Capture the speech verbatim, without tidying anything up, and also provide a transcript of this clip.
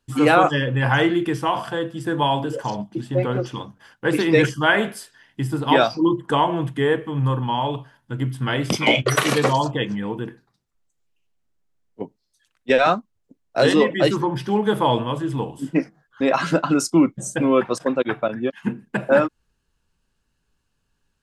Ist das so Ja, eine, eine heilige Sache, diese Wahl des Kanzlers ich in denke, das, Deutschland? Weißt du, ich in der denke, Schweiz ist das ja. absolut gang und gäbe und normal. Da gibt es meistens mehrere Wahlgänge, oder? Ja, Lenny, also bist du ich, vom Stuhl gefallen? Was ist los? nee, alles gut, ist nur etwas runtergefallen hier. Ähm,